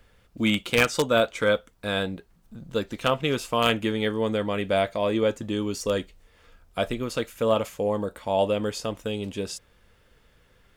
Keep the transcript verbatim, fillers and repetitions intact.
We canceled that trip, and like the company was fine giving everyone their money back. All you had to do was like, I think it was like fill out a form or call them or something and just